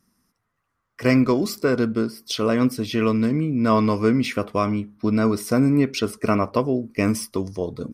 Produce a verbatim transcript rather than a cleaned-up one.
Kręgouste ryby, strzelające zielonymi, neonowymi światłami, płynęły sennie przez granatową, gęstą wodę.